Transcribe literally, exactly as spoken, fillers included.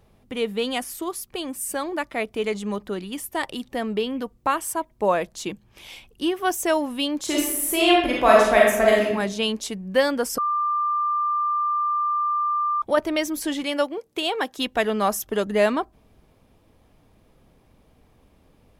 prevêem a suspensão da carteira de motorista e também do passaporte. E você, ouvinte, sempre pode participar aqui com a gente, dando a sua ou até mesmo sugerindo algum tema aqui para o nosso programa.